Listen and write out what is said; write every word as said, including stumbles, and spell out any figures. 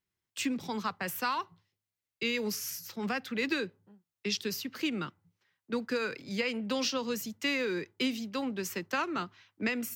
tu me prendras pas ça et on s'en va tous les deux et je te supprime. Donc, il euh, y a une dangerosité euh, évidente de cet homme, même